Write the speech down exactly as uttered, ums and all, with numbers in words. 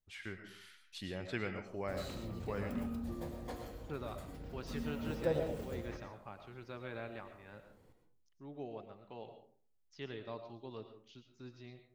去体验这边的户外户外运动。是的，我其实之前有过一个想法，就是在未来两年，如果我能够积累到足够的资资金，